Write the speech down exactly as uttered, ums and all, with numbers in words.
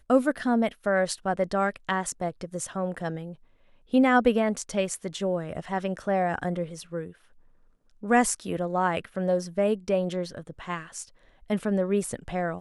Overcome at first by the dark aspect of this homecoming, he now began to taste the joy of having Clara under his roof. Rescued alike from those vague dangers of the past and from the recent peril,